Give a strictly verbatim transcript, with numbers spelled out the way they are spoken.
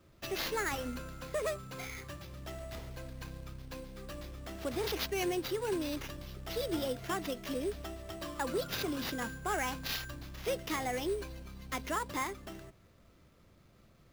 The slime. For this experiment you will need P V A project glue, a weak solution of borax, food coloring, a dropper,